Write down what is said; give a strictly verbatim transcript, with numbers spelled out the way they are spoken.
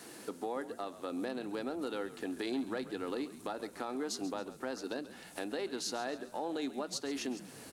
The board of uh, men and women that are convened regularly by the Congress and by the President, and they decide only what station